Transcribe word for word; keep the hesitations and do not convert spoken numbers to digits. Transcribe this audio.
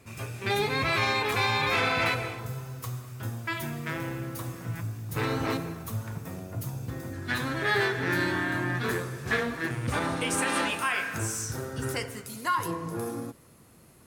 Ich setze die Eins. Ich setze die Neun.